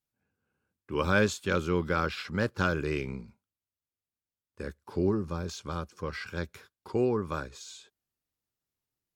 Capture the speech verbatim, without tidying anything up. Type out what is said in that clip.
Du heißt ja sogar Schmetterling. Der Kohlweis ward vor Schreck kohlweis.